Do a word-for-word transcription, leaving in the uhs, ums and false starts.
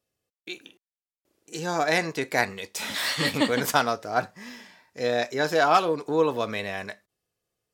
Joo, en tykännyt, niin kuin sanotaan. Ja se alun ulvominen